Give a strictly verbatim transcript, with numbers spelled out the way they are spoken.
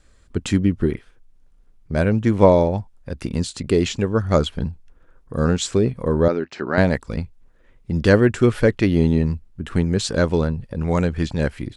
But to be brief, Madame Duval, at the instigation of her husband, earnestly, or rather tyrannically, endeavored to effect a union between Miss Evelyn and one of his nephews.